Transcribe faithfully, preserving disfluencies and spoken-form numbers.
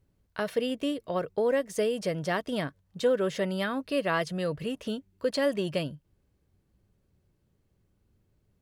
अफरीदी और ओरकज़ई जनजातियाँ, जो रोशनिय्याओं के राज में उभरी थीं, कुचल दी गईं।